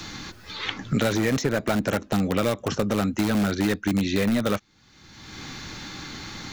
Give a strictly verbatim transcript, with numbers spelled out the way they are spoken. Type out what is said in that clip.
Residència de planta rectangular al costat de l'antiga masia primigènia de la